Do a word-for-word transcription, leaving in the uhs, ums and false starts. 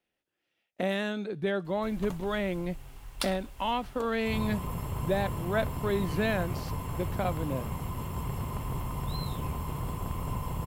And they're going to bring an offering that represents the covenant.